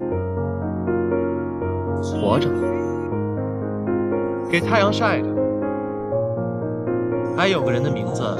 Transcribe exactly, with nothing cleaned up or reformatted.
活着，给太阳晒着，还有个人的名字